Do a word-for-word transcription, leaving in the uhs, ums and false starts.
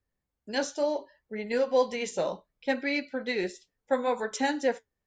Neste renewable diesel can be produced from over ten different